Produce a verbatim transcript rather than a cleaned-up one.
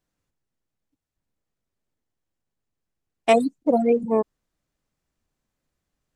É estranho.